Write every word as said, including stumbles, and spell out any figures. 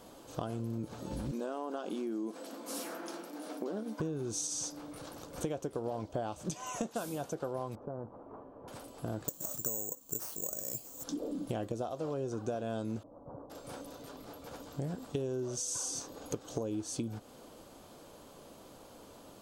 Find... No, not you. Where is... I think I took a wrong path. I mean, I took a wrong turn. Okay, I'll go this way. Yeah, because that other way is a dead end. Where is the place he...